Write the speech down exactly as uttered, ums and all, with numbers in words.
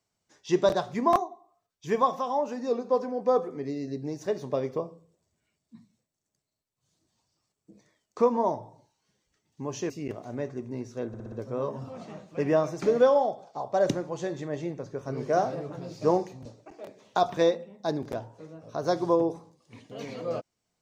J'ai pas d'argument. Je vais voir Pharaon, je vais dire, lutte mon peuple. Mais les, les Bnei Israël, ils sont pas avec toi. Comment Moshe tire à mettre les Bnei Israël d'accord? Eh bien, c'est ce que nous verrons. Alors, pas la semaine prochaine, j'imagine, parce que Hanouka. Donc, après Hanouka. Chazak u'Baruch.